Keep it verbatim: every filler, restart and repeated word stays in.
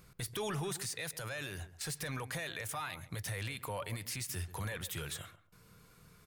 Hvis du vil huskes efter valget, så stem lokal erfaring med Tage Leegaard ind i Thisted kommunalbestyrelse.